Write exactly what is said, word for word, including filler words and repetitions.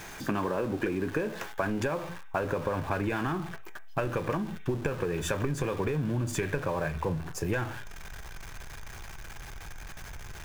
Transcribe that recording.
பண்ணக்கூடாது, புக்கில் இருக்குது. பஞ்சாப், அதுக்கப்புறம் ஹரியானா, அதுக்கப்புறம் உத்தரப்பிரதேஷ் அப்படின்னு சொல்லக்கூடிய மூணு ஸ்டேட்டு கவர் ஆகிருக்கும். சரியா?